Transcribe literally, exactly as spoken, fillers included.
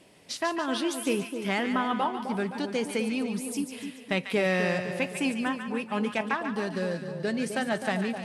Je fais à manger, c'est tellement bon qu'ils veulent tout essayer aussi. Fait que, euh, effectivement, oui, on est capable de, de donner ça à notre famille.